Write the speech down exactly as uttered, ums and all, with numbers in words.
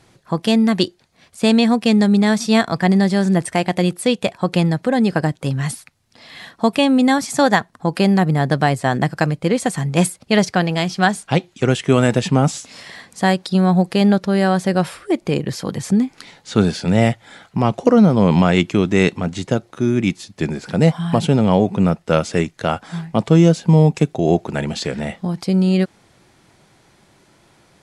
保険ナビ、生命保険の見直しやお金の上手な使い方について保険のプロに伺っています。保険見直し相談、保険ナビのアドバイザー中亀照久さんです。よろしくお願いします。はい、よろしくお願いいたします。最近は保険の問い合わせが増えているそうですね。そうですね。まあコロナのまあ影響で、まあ、自宅率っていうんですかね、はい、まあそういうのが多くなったせいか、はい、まあ問い合わせも結構多くなりましたよね。お家にいる